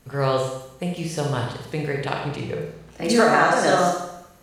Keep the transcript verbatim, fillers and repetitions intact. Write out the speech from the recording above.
Girls, thank you so much. It's been great talking to you. Thanks for having us.